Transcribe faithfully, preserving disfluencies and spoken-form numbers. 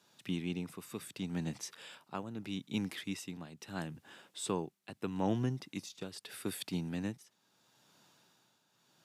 Speed reading for fifteen minutes. I want to be increasing my time. So at the moment, it's just fifteen minutes.